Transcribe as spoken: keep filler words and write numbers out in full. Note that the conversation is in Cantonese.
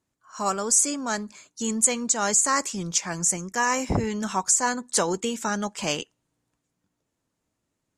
何老師問現正在沙田長城街勸學生早啲返屋企